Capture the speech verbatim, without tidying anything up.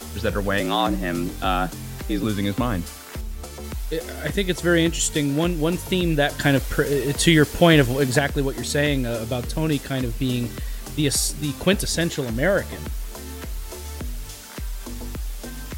that are weighing on him, uh, he's losing his mind. I think it's very interesting. One one theme that kind of, to your point of exactly what you're saying uh, about Tony kind of being the the quintessential American.